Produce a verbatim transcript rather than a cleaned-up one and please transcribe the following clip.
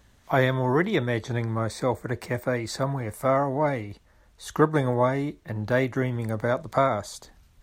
I am already imagining myself at a cafe somewhere far away, scribbling away and daydreaming about the past.